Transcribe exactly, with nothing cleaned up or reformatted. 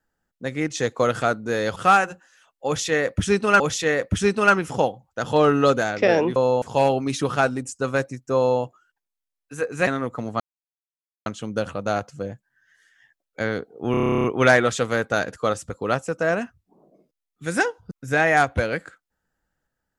נגיד שכל אחד יוכל, או שפשוט ייתנו להם, או שפשוט ייתנו להם לבחור. אתה יכול, לא יודע, כן. לבחור מישהו אחד להצטוות איתו. זה, זה אין לנו כמובן שום דרך לדעת, ואולי לא שווה את, את כל הספקולציות האלה. וזהו, זה היה הפרק.